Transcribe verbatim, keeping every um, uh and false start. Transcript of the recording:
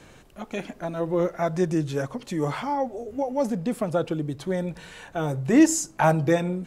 Okay, and Adedeji, I come to you. How? What was the difference actually between uh, this and then